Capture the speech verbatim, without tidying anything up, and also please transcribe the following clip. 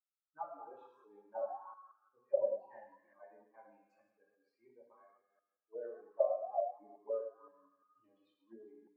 not maliciously, not with ill intent. You know, I didn't have any intent to deceive them. I literally thought that we would work and, you know, just really